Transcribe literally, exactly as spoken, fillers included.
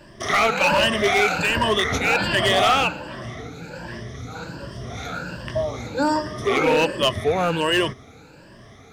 Crowd behind him, he gave Damo the chance to get up. Damo up the forearm, Laredo